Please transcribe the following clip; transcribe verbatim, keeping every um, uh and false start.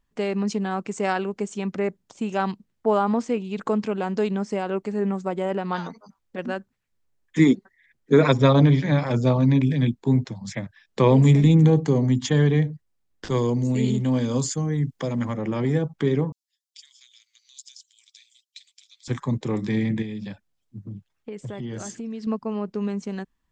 te he mencionado que sea algo que siempre sigamos, podamos seguir controlando y no sea algo que se nos vaya de la mano, ¿verdad? Sí, eh, has dado en el, eh, has dado en el, en el punto, o sea, todo muy Exacto. lindo, todo muy chévere, todo muy Sí, novedoso y para mejorar la vida, pero el control de, de ella. Ujú. Así exacto. es. Así mismo como tú mencionas.